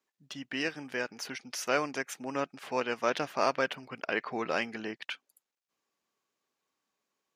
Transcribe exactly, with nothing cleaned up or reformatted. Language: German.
Die Beeren werden zwischen zwei und sechs Monaten vor der Weiterverarbeitung in Alkohol eingelegt.